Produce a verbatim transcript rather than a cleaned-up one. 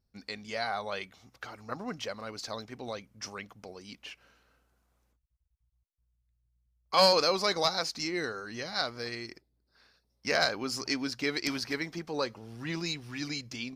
And, and yeah, like, God, remember when Gemini was telling people, like, drink bleach? Oh, that was like last year. Yeah, they. Yeah, it was. It was giving. It was giving people like really, really dangerous